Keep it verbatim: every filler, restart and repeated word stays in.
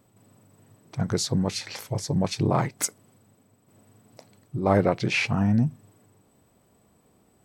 Thank you so much for so much light. Light that is shining.